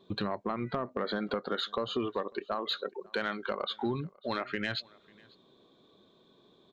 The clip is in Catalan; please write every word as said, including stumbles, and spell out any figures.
L'última planta presenta tres cossos verticals que contenen cadascun una finestra.